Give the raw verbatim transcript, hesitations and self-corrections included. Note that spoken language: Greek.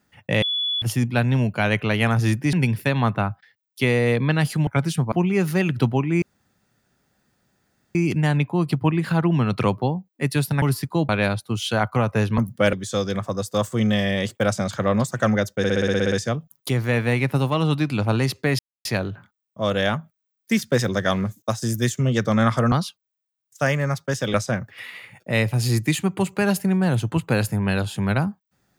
ε, στη διπλανή μου καρέκλα για να συζητήσουμε θέματα και με ένα χιούμορ κρατήσουμε πολύ ευέλικτο, πολύ νεανικό και πολύ χαρούμενο τρόπο, έτσι ώστε να είναι χωριστικό παρέα στους ακροατές μας. Πέρα επεισόδιο να φανταστώ, αφού είναι, έχει περάσει ένας χρόνος, θα κάνουμε κάτι special. Και βέβαια, γιατί θα το βάλω στον τίτλο, θα λέει special. Ωραία. Τι special θα κάνουμε? Θα συζητήσουμε για τον ένα χρόνο μας. Θα είναι ένα special, ασέ. Ε, θα συζητήσουμε πώς πέρασε την ημέρα σου. Πώς πέρασε την ημέρα σου σήμερα?